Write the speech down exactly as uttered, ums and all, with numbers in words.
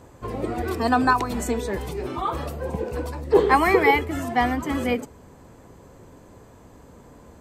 And I'm not wearing the same shirt. I'm wearing red because it's Valentine's Day.